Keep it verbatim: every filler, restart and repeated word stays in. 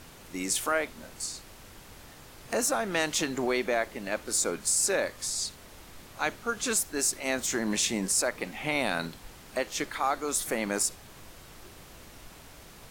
these fragments. As I mentioned way back in episode six, I purchased this answering machine secondhand at Chicago's famous